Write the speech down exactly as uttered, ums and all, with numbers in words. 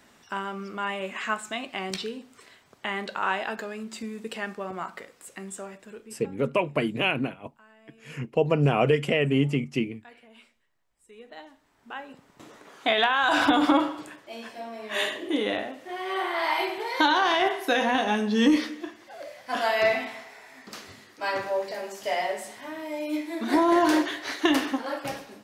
Um, my housemate Angie and I are going to the Camberwell markets, and so I thought it would be เสร็จ fun. ก็ต้องไปหน้าหนาว I เพราะมันหนาวได้แค่นี้จริง okay. See you there. Bye. Hello. They show me right? Yeah. Hi. Hi. Say hi, Angie. Hello. My walk downstairs. Hi. I like it.